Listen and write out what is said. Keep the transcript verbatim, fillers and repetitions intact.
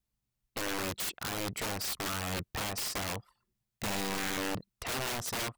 in which I address my past self and tell myself